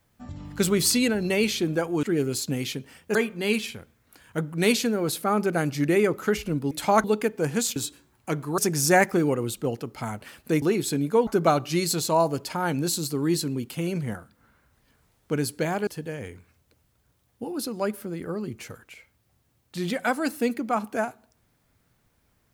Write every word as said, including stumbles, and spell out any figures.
Because we've seen a nation that was of this nation, a great nation, a nation that was founded on Judeo-Christian belief. Talk, look at the histories. That's exactly what it was built upon. They beliefs, and you go about Jesus all the time. This is the reason we came here. But as bad as today, what was it like for the early church? Did you ever think about that?